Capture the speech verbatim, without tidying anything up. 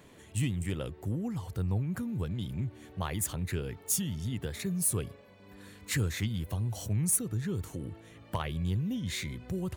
孕育了古老的农耕文明，埋藏着记忆的深邃。这是一方红色的热土，百年历史波涛